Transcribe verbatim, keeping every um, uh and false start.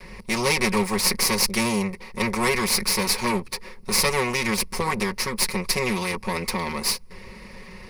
Elated over success gained and greater success hoped, the Southern leaders poured their troops continually upon Thomas.